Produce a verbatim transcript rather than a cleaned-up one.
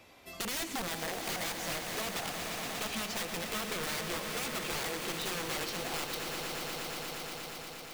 It is normal for excess weather. If you take an override, your override gives you a rating of